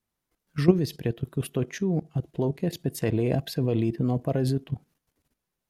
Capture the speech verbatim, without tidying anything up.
Žuvys prie tokių stočių atplaukia specialiai apsivalyti nuo parazitų.